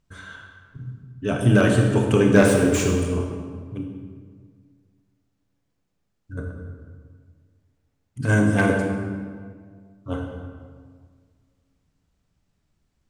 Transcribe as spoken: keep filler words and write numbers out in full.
Ya illa ki doktora giderse öyle bir şey olur mu? Evet. Evet. Ha.